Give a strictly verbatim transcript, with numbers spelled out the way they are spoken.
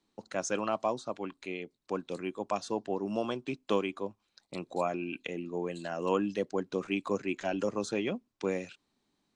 que hacer una pausa porque Puerto Rico pasó por un momento histórico en cual el gobernador de Puerto Rico, Ricardo Rosselló, pues